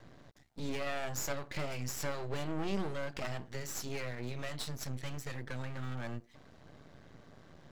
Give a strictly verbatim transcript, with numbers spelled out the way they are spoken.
Yes, okay. So when we look at this year, you mentioned some things that are going on